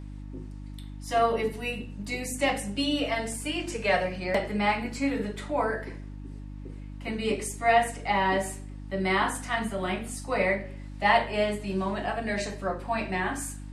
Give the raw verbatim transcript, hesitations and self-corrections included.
So if we do steps B and C together here, the magnitude of the torque can be expressed as the mass times the length squared. That is the moment of inertia for a point mass.